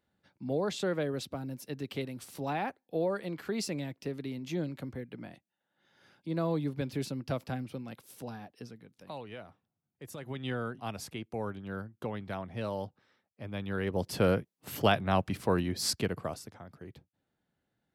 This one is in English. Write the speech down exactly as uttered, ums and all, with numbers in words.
More survey respondents indicating flat or increasing activity in June compared to May. You know, you've been through some tough times when like flat is a good thing. Oh, yeah. It's like when you're on a skateboard and you're going downhill and then you're able to flatten out before you skid across the concrete.